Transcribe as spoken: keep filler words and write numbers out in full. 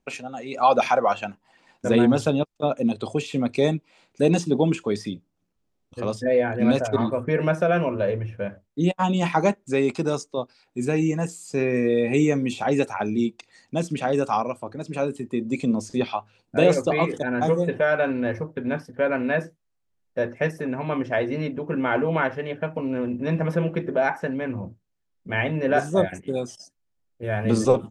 ان انا ايه اقعد احارب عشانها. زي تمام. مثلا يا اسطى انك تخش مكان تلاقي الناس اللي جوه مش كويسين خلاص. ازاي يعني؟ الناس مثلا اللي عصافير مثلا ولا ايه؟ مش فاهم. يعني حاجات زي كده يا اسطى، زي ناس آه، هي مش عايزه تعليك، ناس مش عايزه تعرفك، ناس مش عايزه تديك النصيحه. ده يا ايوه، اسطى في اكتر انا شفت حاجه. فعلا، شفت بنفسي فعلا ناس تحس ان هم مش عايزين يدوك المعلومه عشان يخافوا ان ان انت مثلا ممكن تبقى احسن منهم، مع ان لا بالظبط يعني. يا اسطى، يعني بالظبط